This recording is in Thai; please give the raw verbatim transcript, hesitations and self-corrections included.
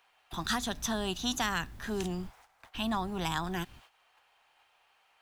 ของค่าชดเชยที่จะคืนให้น้องอยู่แล้วนะ